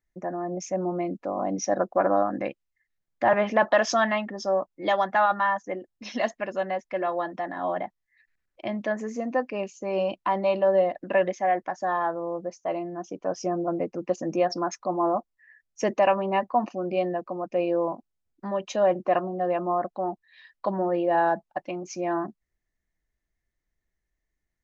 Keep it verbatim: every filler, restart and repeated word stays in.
¿no? En ese momento, en ese recuerdo donde tal vez la persona incluso le aguantaba más de las personas que lo aguantan ahora. Entonces siento que ese anhelo de regresar al pasado, de estar en una situación donde tú te sentías más cómodo, se termina confundiendo, como te digo, mucho el término de amor con comodidad, atención.